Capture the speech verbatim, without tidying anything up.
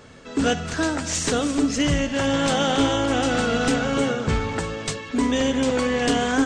कथा सम्झेर मेरो